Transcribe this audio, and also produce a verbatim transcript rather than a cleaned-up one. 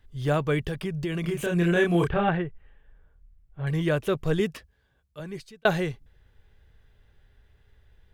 या बैठकीत देणगीचा निर्णय मोठा आहे आणि याचं फलित अनिश्चित आहे.